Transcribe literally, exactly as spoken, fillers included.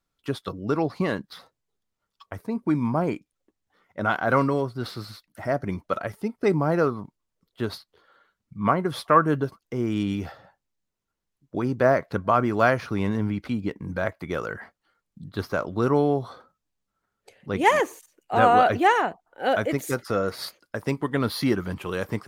just a little hint, I think we might, and I, I don't know if this is happening, but I think they might have just might have started a way back to Bobby Lashley and M V P getting back together. Just that little, like yes, that, uh, I, yeah. Uh, I think that's a. I think we're gonna see it eventually. I think